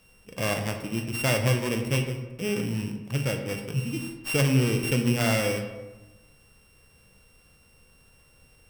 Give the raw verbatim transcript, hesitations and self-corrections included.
og har fået virkelig sejt hold rundt omkring. Øhm, håndværksmester, som, øh, som vi har